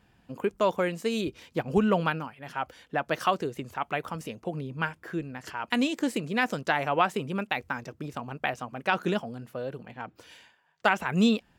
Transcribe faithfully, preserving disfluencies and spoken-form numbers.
คริปโตเคอเรนซีอย่างหุ้นลงมาหน่อยนะครับแล้วไปเข้าถือสินทรัพย์ไร้ความเสี่ยงพวกนี้มากขึ้นนะครับอันนี้คือสิ่งที่น่าสนใจครับว่าสิ่งที่มันแตกต่างจากปีสองพันแปด สองพันเก้าคือเรื่องของเงินเฟ้อถูกไหมครับตราสารหนี้